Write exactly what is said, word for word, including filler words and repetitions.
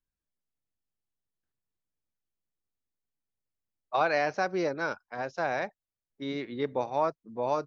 और ऐसा भी है ना, ऐसा है कि ये बहुत बहुत